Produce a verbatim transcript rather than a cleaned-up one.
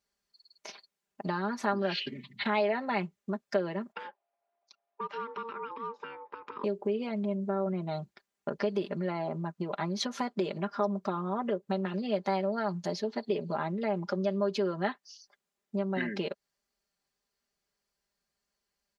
Đó, xong rồi hay lắm bạn, mắc cười lắm. Yêu quý anh nhân Vô này nè, ở cái điểm là mặc dù ảnh xuất phát điểm nó không có được may mắn như người ta, đúng hông? Tại xuất phát điểm của ảnh làm công nhân môi trường á, nhưng mà, Ừm. kiểu